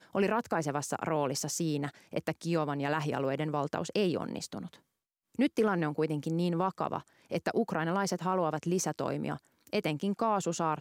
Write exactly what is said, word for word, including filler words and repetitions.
oli ratkaisevassa roolissa siinä, että Kiovan ja lähialueiden valtaus ei onnistunut. Nyt tilanne on kuitenkin niin vakava, että ukrainalaiset haluavat lisätoimia, etenkin kaasusaar